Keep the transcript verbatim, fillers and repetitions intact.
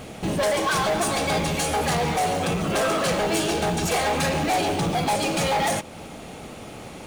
So they all come in and beside me, with me, jam with me, and if you get us